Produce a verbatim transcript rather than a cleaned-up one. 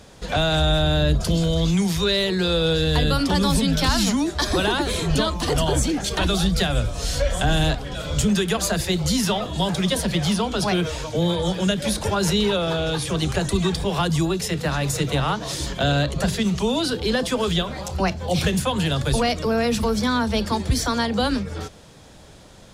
Euh, ton nouvel euh, album ton pas dans une cave bijou, voilà dans, non, pas, non, dans une cave. pas dans une cave euh, June the Girl, ça fait dix ans. Moi, en tous les cas, ça fait dix ans parce ouais. que on, on a pu se croiser euh, sur des plateaux d'autres radios, et cetera, et cetera. Euh, t'as fait une pause et là, tu reviens. Ouais. En pleine forme, j'ai l'impression. Ouais, ouais, ouais. Je reviens avec en plus un album.